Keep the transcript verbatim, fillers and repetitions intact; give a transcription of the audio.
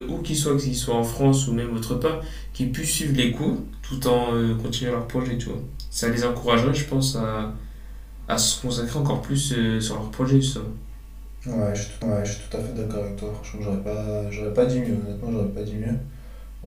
où qu'ils soient, qu'ils soient en France ou même autre part, qui puissent suivre les cours tout en euh, continuant leur projet, tu vois. Ça les encouragerait, je pense, à, à se consacrer encore plus euh, sur leur projet, justement. Ouais, je suis tout, ouais, je suis tout à fait d'accord avec toi. Franchement, j'aurais pas, j'aurais pas dit mieux. Honnêtement, j'aurais pas dit mieux.